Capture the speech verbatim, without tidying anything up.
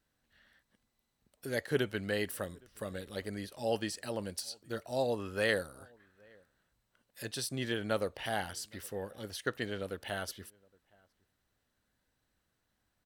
that could have been made from from it. Like in these all these elements, they're all there. It just needed another pass before, like the script needed another pass before.